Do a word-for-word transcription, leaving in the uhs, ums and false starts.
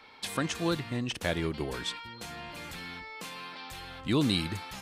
Frenchwood hinged patio doors. You'll need